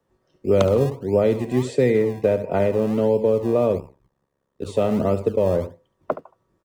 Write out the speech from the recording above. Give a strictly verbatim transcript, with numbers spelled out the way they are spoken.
Well, why did you say that I don't know about love? The son asked the boy.